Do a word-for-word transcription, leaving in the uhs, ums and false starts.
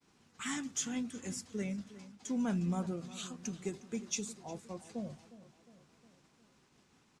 I am trying to explain to my mother how to get pictures off her phone.